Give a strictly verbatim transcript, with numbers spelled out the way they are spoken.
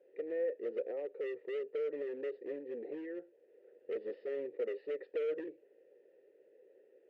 That is an Alco four thirty, and this engine here is the same for the six thirty.